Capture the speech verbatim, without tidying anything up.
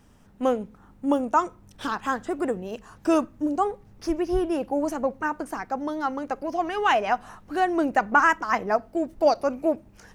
มึงมึงต้องหาทางช่วยกูเดี๋ยวนี้คือมึงต้องคิดวิธีดีกูสามารถมาปรึกษากับมึงอะมึงแต่กูทนไม่ไหวแล้วเพื่อนมึงจะบ้าตายแล้วกูโกรธจนกู